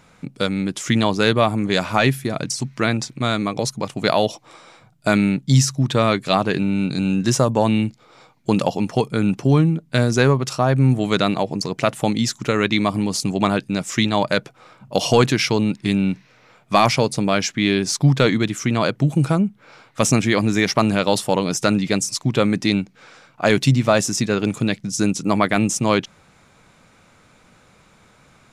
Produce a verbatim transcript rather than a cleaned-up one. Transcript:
Ähm, mit FreeNow selber haben wir Hive ja als Subbrand mal, mal rausgebracht, wo wir auch ähm, E-Scooter gerade in, in Lissabon und auch in, po- in Polen äh, selber betreiben, wo wir dann auch unsere Plattform E-Scooter ready machen mussten, wo man halt in der FreeNow-App auch heute schon in Warschau zum Beispiel Scooter über die FreeNow-App buchen kann, was natürlich auch eine sehr spannende Herausforderung ist, dann die ganzen Scooter mit den IoT-Devices, die da drin connected sind, nochmal ganz neu